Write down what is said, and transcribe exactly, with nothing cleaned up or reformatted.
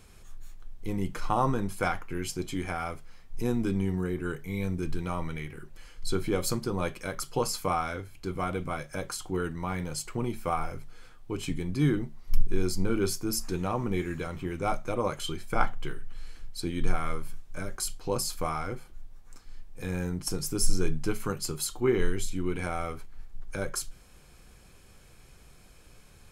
any common factors that you have in the numerator and the denominator. So if you have something like x plus five divided by x squared minus twenty-five, what you can do is notice this denominator down here, that, that'll actually factor. So you'd have x plus five, and since this is a difference of squares, you would have x